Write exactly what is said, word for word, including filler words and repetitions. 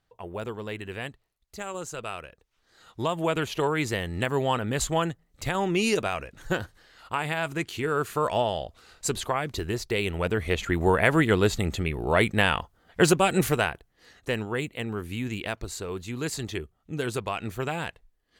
A weather-related event? Tell us about it. Love weather stories and never want to miss one? Tell me about it. I have the cure for all. Subscribe to This Day in Weather History wherever you're listening to me right now. There's a button for that. Then rate and review the episodes you listen to. There's a button for that.